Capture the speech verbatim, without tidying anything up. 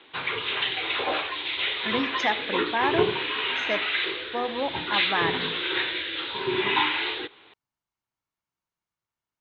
Riĉa preparo, sed povo avara.